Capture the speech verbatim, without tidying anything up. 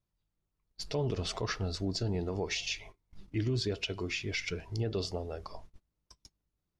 Stąd rozkoszne złudzenie nowości, iluzja czegoś jeszcze niedoznanego.